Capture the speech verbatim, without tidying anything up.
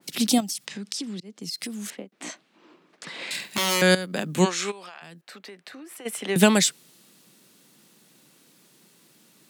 expliquer un petit peu qui vous êtes et ce que vous faites. Euh, bah, bonjour à toutes et tous, c'est Sylvain. Moi, je